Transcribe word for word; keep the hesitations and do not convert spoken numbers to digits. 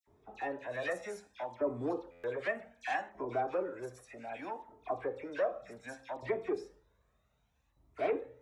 an analysis of the most relevant and probable risk scenario affecting the business objectives. Right?